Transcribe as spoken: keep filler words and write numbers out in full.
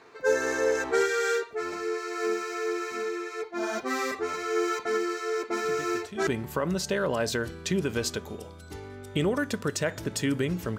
Tubing from the sterilizer to the VistaCool. In order to protect the tubing from